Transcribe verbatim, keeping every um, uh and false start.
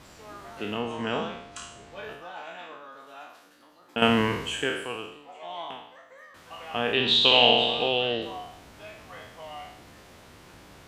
De Nova Milk. What is that? I never heard of that. Um, script for the. I installed all